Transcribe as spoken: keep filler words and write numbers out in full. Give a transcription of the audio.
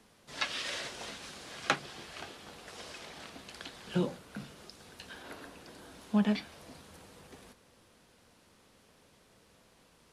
Look, whatever.